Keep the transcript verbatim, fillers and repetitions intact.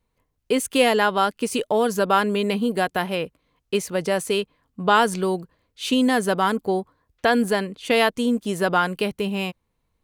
اس کے علاوہ کسی اور زبان میں نہیں گاتا ہے اس وجہ سے بعض لوگ شینا زبان کو طنزاً شیاطین کی زبان کہتے ہیں ۔